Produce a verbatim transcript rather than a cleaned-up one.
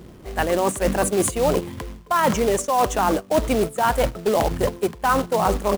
dalle nostre trasmissioni, pagine social ottimizzate, blog e tanto altro